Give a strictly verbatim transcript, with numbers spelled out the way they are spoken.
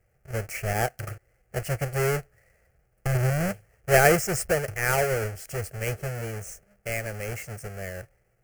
the chat that you can do. Mm-hmm. Yeah, I used to spend hours just making these animations in there.